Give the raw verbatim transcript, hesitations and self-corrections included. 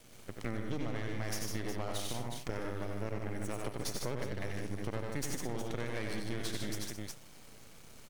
duemiladue Maria Rimessa di Vivo Basso per aver organizzato questa storia, che è il direttore artistico oltre a esibirsi